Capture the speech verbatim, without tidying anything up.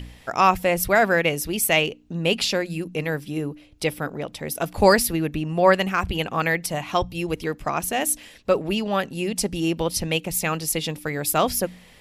or office, wherever it is, we say, make sure you interview different realtors. Of course, we would be more than happy and honored to help you with your process, but we want you to be able to make a sound decision for yourself. So